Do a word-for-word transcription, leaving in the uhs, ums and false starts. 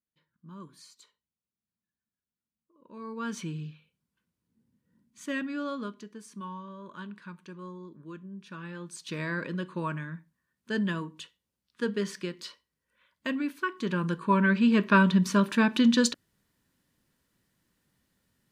most. Or was he? Samuel looked at the small, uncomfortable wooden child's chair in the corner, the note, the biscuit, and reflected on the corner he had found himself trapped in just